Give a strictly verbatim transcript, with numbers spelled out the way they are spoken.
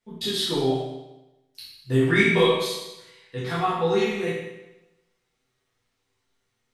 to school, they read books, they come out believing they